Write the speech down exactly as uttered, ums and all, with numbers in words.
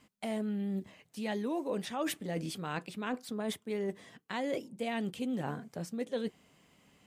ähm, Dialoge und Schauspieler, die ich mag. Ich mag zum Beispiel all deren Kinder. Das mittlere